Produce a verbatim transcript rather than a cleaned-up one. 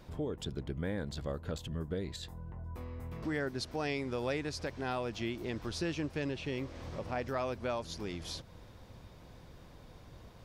port to the demands of our customer base. We are displaying the latest technology in precision finishing of hydraulic valve sleeves.